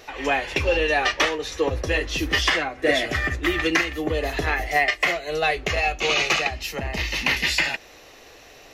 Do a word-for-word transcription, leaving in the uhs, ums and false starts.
Wax, put it out, all the stores, bet you can shop that. Leave a nigga with a hot hat, frontin' like bad boy ain't got trash.